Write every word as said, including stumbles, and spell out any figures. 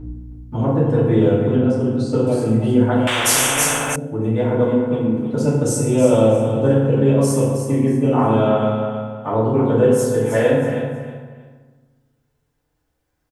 مهارة التربية، كل الناس بتبص لها إن هي حاجة سهلة، وإن هي حاجة ممكن تكتسب، بس هي فقدان التربية أثر كتير جدا على على دور المدارس في الحياة.